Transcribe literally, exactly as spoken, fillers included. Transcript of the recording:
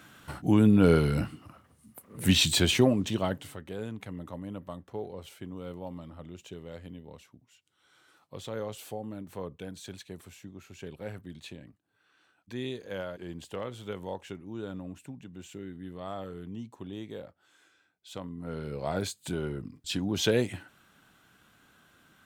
uden øh, visitation direkte fra gaden, kan man komme ind og banke på og finde ud af, hvor man har lyst til at være hen i vores hus. Og så er jeg også formand for Dansk Selskab for Psykosocial Rehabilitering. Det er en størrelse, der er vokset ud af nogle studiebesøg. Vi var øh, ni kollegaer, som øh, rejste øh, til U S A.